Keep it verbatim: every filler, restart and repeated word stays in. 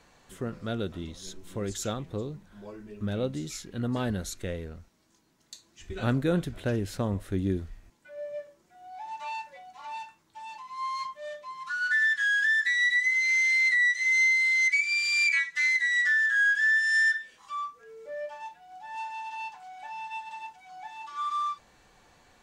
different melodies, for example, melodies in a minor scale. I'm going to play a song for you.